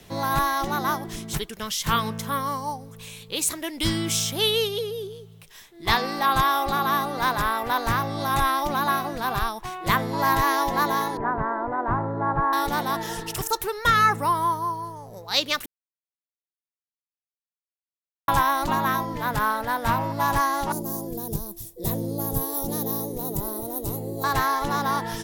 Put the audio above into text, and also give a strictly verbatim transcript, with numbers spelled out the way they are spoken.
La la la, je fais tout en chantant et ça me donne du chic. La la la la la la la la la la la la la la la la la la la la la. Je trouve ça plus marrant et bien plus. La la la la la la la la la la la la la la la la la la la la la.